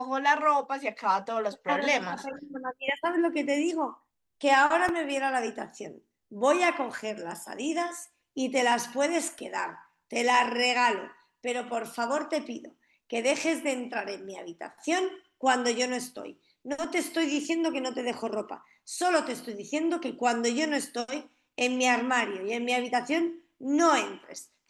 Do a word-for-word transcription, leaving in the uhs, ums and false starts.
cojo la ropa, se acaban todos los problemas. Mira, ¿sabes lo que te digo? Que ahora me voy a ir a la habitación. Voy a coger las salidas y te las puedes quedar. Te las regalo. Pero por favor te pido que dejes de entrar en mi habitación cuando yo no estoy. No te estoy diciendo que no te dejo ropa. Solo te estoy diciendo que cuando yo no estoy, en mi armario y en mi habitación, no entres.